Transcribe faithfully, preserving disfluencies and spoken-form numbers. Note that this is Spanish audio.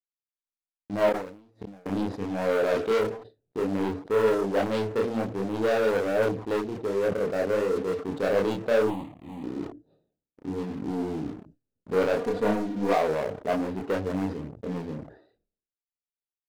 No, buenísimo, buenísimo, de verdad que, que me diste, ya me diste como que una idea de verdad del playlist que voy a tratar de, de escuchar ahorita y, y, y, y de verdad que son, wow, wow, la música es buenísima, buenísima.